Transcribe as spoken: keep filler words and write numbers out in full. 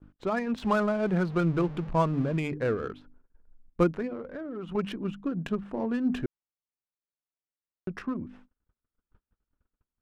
Science, my lad, has been built upon many errors, but they are errors which it was good to fall into. The truth.